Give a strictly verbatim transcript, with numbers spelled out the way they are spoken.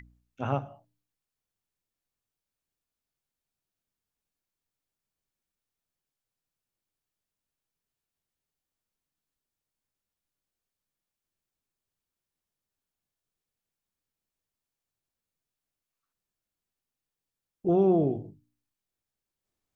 Ajá. Uh,